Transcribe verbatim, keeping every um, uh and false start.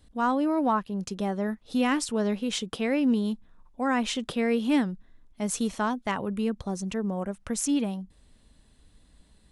While we were walking together, he asked whether he should carry me or I should carry him, as he thought that would be a pleasanter mode of proceeding.